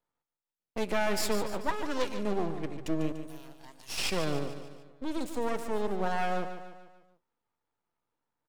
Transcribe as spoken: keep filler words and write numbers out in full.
Hey guys, so I wanted to let you know what we're going to be doing on the show moving forward for a little while.